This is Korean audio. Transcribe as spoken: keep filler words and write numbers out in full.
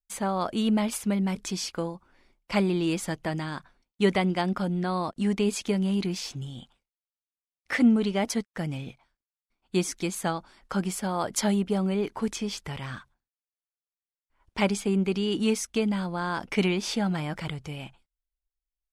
예수께서 이 말씀을 마치시고 갈릴리에서 떠나 요단강 건너 유대 지경에 이르시니 큰 무리가 좇거늘 예수께서 거기서 저희 병을 고치시더라. 바리새인들이 예수께 나와 그를 시험하여 가로되